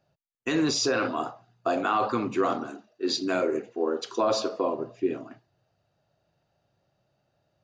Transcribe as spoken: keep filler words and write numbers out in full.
In the Cinema by Malcolm Drummond is noted for its claustrophobic feeling.